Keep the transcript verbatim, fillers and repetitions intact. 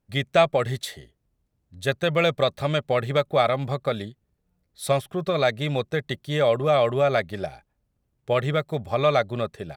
ଗୀତା ପଢ଼ିଛି । ଯେତେବେଳେ ପ୍ରଥମେ ପଢ଼ିବାକୁ ଆରମ୍ଭ କଲି, ସଂସ୍କୃତ ଲାଗି ମୋତେ ଟିକିଏ ଅଡ଼ୁଆ ଅଡ଼ୁଆ ଲାଗିଲା, ପଢ଼ିବାକୁ ଭଲ ଲାଗୁନଥିଲା ।